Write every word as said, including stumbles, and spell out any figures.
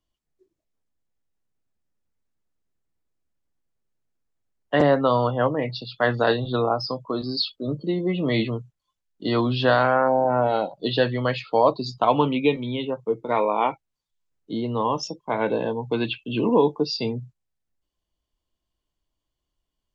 É, não, realmente, as paisagens de lá são coisas tipo, incríveis mesmo. Eu já, eu já vi umas fotos e tal, uma amiga minha já foi pra lá e, nossa, cara, é uma coisa tipo de louco, assim.